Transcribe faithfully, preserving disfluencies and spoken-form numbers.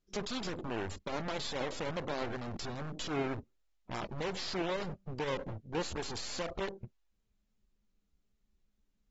strategic move by myself and the bargaining team to uh, make sure that this was a separate